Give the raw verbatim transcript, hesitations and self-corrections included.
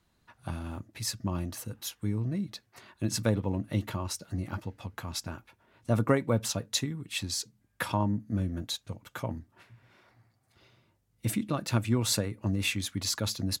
uh, peace of mind that we all need. And it's available on Acast and the Apple Podcast app. They have a great website too, which is calm moment dot com. If you'd like to have your say on the issues we discussed in this